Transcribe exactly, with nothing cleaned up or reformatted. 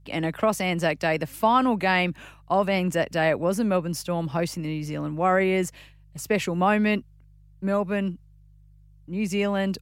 And across Anzac Day, the final game of Anzac Day, it was the Melbourne Storm hosting the New Zealand Warriors. A special moment. Melbourne, New Zealand,